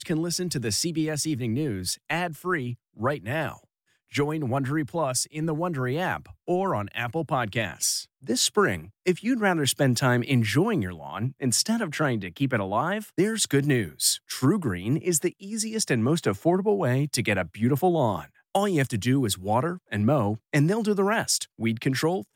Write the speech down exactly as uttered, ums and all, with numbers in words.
can listen to the C B S Evening News ad-free right now. Join Wondery Plus in the Wondery app or on Apple Podcasts. This spring, if you'd rather spend time enjoying your lawn instead of trying to keep it alive, there's good news. TruGreen is the easiest and most affordable way to get a beautiful lawn. All you have to do is water and mow, and they'll do the rest. Weed control,